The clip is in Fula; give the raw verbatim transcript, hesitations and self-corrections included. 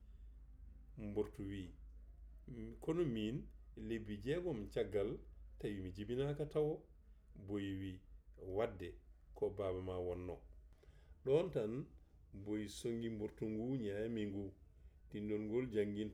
mbortu wi kono min lebbi jeegom caggal tawi mi jibinaka tawo boyi wi wadde ko baba ma wonno ɗon tan boyi songi mbortu ngu ñaami ngu tindol ngol jangin